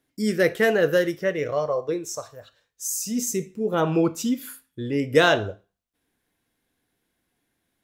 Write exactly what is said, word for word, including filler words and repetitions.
إذا كان ذلك لغرض صحيح. Si c'est pour un motif légal.